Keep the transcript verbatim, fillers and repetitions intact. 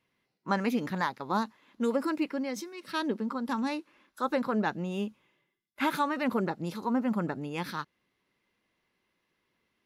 มันไม่ถึงขนาดกับว่าหนูเป็นคนผิดคนเดียวใช่ไหมคะหนูเป็นคนทำให้เขาเป็นคนแบบนี้ถ้าเขาไม่เป็นคนแบบนี้เขาก็ไม่เป็นคนแบบนี้อะค่ะ